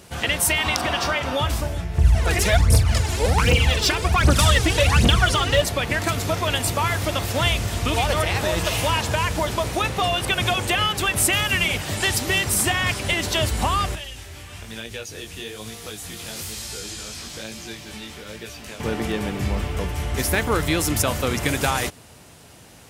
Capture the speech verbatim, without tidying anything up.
And it's Sandy's going to trade one for one. Attempt. I mean, Shopify Brazil, I think they have numbers on this, but here comes Bwipo and Inspired for the flank. Boogie already forced the flash backwards, but Bwipo is going to go down to Insanity. This mid-Zac is just popping. I mean, I guess A P A only plays two champions, so, you know, if you ban Ziggs and Nico, I guess you can't play the game anymore. If Sniper reveals himself, though, he's going to die.